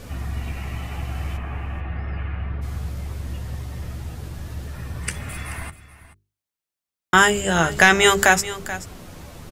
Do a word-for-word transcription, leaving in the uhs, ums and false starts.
Aí, ó, caminhão caminhão